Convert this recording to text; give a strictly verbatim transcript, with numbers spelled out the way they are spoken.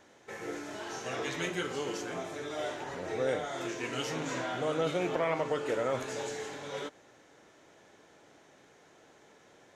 Bueno, que es Maker dos, ¿eh? Pues, que no es un... No, no es un programa cualquiera, ¿no?